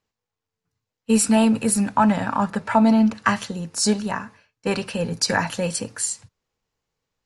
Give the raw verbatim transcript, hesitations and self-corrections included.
His name is in honor of the prominent athlete Zulia, dedicated to athletics.